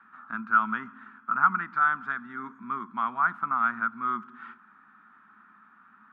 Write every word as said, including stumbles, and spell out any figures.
and tell me, but how many times have you moved? My wife and I have moved